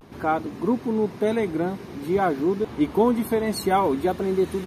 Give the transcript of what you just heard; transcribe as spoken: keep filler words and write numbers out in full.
Grupo no Telegram de ajuda e com o diferencial de aprender tudo.